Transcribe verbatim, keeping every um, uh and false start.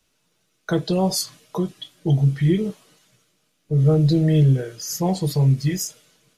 quatorze côte aux Goupils, vingt-deux mille cent soixante-dix